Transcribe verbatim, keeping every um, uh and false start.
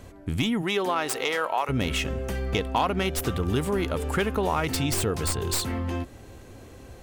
vRealize Air Automation. It automates the delivery of critical I T services.